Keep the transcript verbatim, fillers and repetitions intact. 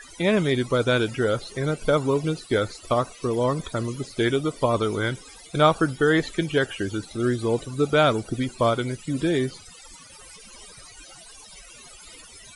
Animated by that address, Anna Pavlovna's guests talked for a long time of the state of the fatherland, and offered various conjectures as to the result of the battle to be fought in a few days.